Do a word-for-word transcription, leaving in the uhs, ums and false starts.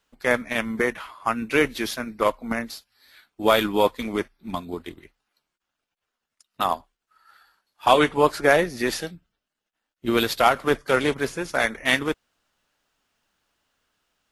can embed one hundred JSON documents while working with MongoDB. Now, how it works, guys? JSON, you will start with curly braces and end with